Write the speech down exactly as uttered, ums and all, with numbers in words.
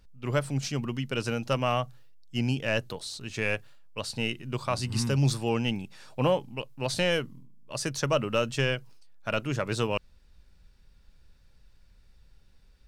druhé funkční období prezidenta má jiný étos, že vlastně dochází k jistému zvolnění. Ono vlastně asi třeba dodat, že Hrad už avizoval,